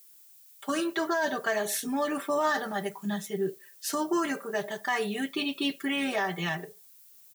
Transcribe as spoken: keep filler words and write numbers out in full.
ポイントガードからスモールフォワードまでこなせる総合力が高いユーティリティプレイヤーである。